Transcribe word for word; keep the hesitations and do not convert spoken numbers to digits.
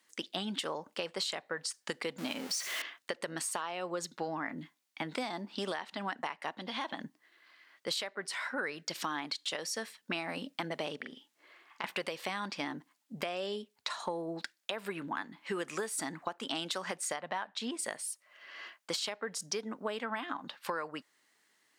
the angel gave the shepherds the good news that the Messiah was born, and then he left and went back up into heaven. The shepherds hurried to find Joseph, Mary, and the baby. After they found him, they told everyone who would listen what the angel had said about Jesus. The shepherds didn't wait around for a week.